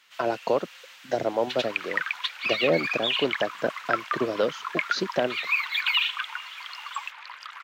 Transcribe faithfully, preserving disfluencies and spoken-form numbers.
A la cort de Ramon Berenguer degué entrar en contacte amb trobadors occitans.